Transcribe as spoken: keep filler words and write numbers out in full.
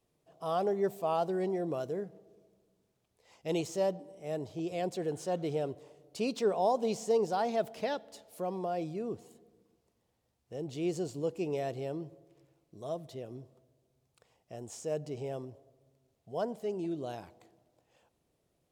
Honor your father and your mother. And he said, and he answered and said to him, Teacher, all these things I have kept from my youth. Then Jesus, looking at him, loved him and said to him, One thing you lack.